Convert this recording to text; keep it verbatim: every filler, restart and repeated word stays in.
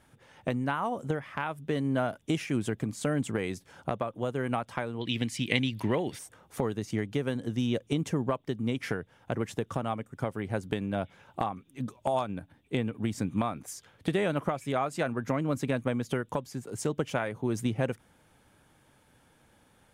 And now there have been uh, issues or concerns raised about whether or not Thailand will even see any growth for this year, given the interrupted nature at which the economic recovery has been uh, um, on in recent months. Today on Across the ASEAN, we're joined once again by Mister Kobsit Silpachai, who is the head of